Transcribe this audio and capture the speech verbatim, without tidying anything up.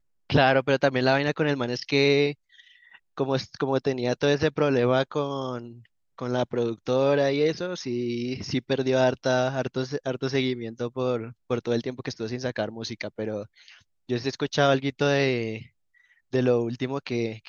Claro, pero también la vaina con el man es que como, es- como tenía todo ese problema con, con la productora y eso, sí, sí perdió harta, harto, se- harto seguimiento por, por todo el tiempo que estuvo sin sacar música, pero yo sí he escuchado algo de, de lo último que,